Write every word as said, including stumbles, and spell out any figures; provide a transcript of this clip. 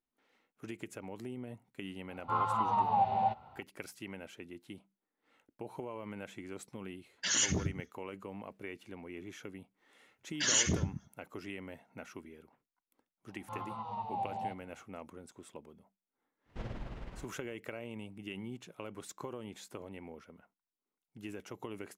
Vždy, keď sa modlíme, keď ideme na bohoslužbu, keď krstíme naše deti, pochovávame našich zosnulých, hovoríme kolegom a priateľom o Ježišovi, či iba o tom, ako žijeme našu vieru. Vždy vtedy uplatňujeme našu náboženskú slobodu. Sú však aj krajiny, kde nič alebo skoro nič z toho nemôžeme. Kde za čokoľvek